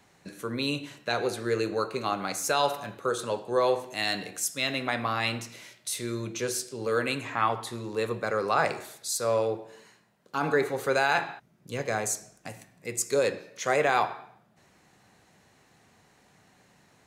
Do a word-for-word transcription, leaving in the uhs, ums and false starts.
For me, that was really working on myself and personal growth and expanding my mind to just learning how to live a better life. So I'm grateful for that. Yeah, guys, I th- it's good. Try it out.